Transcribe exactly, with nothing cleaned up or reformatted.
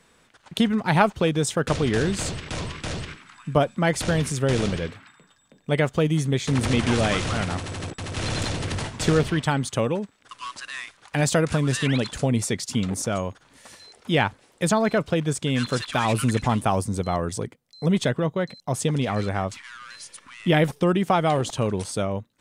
keep in, I have played this for a couple years, but my experience is very limited. Like, I've played these missions maybe like, I don't know, two or three times total. And I started playing this game in like twenty sixteen, so yeah. It's not like I've played this game for thousands upon thousands of hours. Like, let me check real quick. I'll see how many hours I have. Yeah, I have thirty-five hours total, so